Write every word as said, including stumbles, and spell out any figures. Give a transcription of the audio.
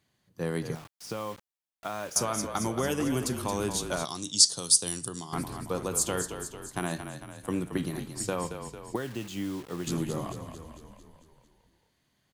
There we go. So, uh, so I'm I'm aware that you went to college uh, on the East Coast there in Vermont, but let's start kind of from the beginning. So, where did you originally grow up?